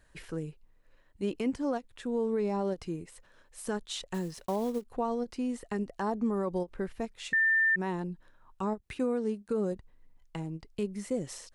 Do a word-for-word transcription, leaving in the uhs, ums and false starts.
Briefly, the intellectual realities, such as all the qualities and admirable perfection of man, are purely good and exist.